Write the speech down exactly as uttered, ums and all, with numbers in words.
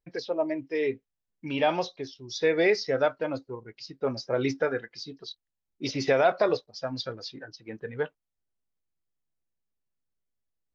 solamente miramos que su C V se adapte a nuestro requisito, a nuestra lista de requisitos. Y si se adapta, los pasamos a la, al siguiente nivel.